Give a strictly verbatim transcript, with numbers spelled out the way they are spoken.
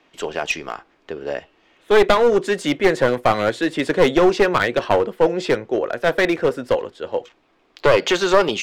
做下去嘛，对不对？所以当务之急变成反而是其实可以优先买一个好的风险过来，在菲利克斯走了之后。对，就是说你